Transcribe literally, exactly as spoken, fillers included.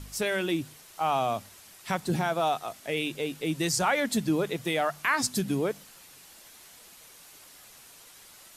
necessarily uh, have to have a, a, a, a desire to do it. If they are asked to do it,